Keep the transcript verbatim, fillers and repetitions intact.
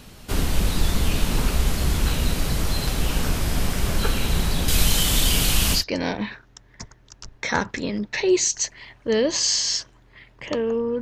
Just gonna copy and paste this code.